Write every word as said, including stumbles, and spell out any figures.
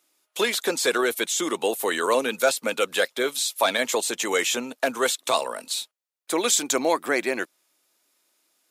Please consider if it's suitable for your own investment objectives, financial situation, and risk tolerance. To listen to more great interviews,